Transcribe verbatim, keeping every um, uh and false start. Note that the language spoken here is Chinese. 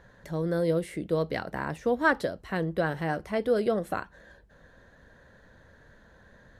头呢有许多表达说话者判断还有态度的用法。